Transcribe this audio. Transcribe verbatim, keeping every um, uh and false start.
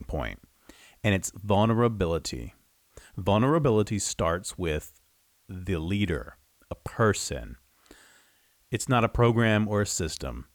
point, and it's vulnerability. Vulnerability starts with the leader, a person. It's not a program or a system.